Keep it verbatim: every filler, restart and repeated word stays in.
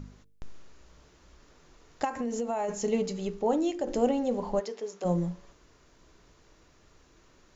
Как называются люди в Японии, которые не выходят из дома?